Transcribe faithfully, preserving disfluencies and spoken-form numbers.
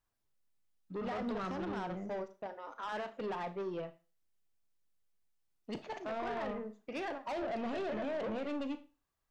دول لا برضو بس انا ما معمولين. اعرفهاش، انا اعرف العاديه دي كانت باكلها اه نشتريها ايوه، ما هي ما هي ما هي الرنجة دي